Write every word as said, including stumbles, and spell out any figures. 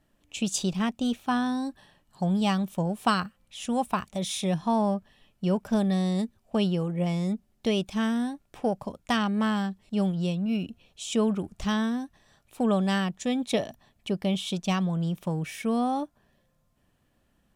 去其他地方弘扬佛法说法的时候，有可能会有人对他破口大骂，用言语羞辱他。富楼那尊者就跟释迦牟尼佛说：